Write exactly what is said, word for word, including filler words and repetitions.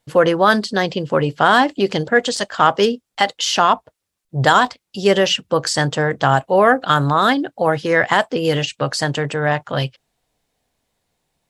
forty-one to nineteen forty-five. You can purchase a copy at shop dot yiddish book center dot org online or here at the Yiddish Book Center directly.